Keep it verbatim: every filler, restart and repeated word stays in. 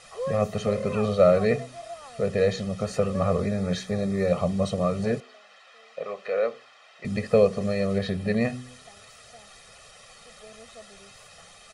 يحط شوية الرز عليه، شوية العيش المكسر المحروقين الناشفين اللي بيحمصوا مع الزيت. حلو الكلام. يديك طبق طومية مجاش الدنيا.